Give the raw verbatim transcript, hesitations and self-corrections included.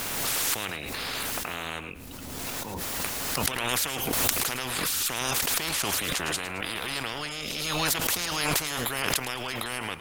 funny, um, but also kind of soft facial features, and you know, he, he was appealing to your grand, to my white grandmother.